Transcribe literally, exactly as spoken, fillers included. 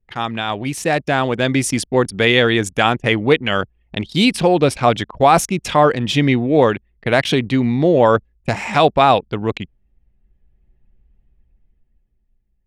com now. We sat down with N B C Sports Bay Area's Dante Whitner, and he told us how Jaquiski Tartt and Jimmy Ward could actually do more to help out the rookie.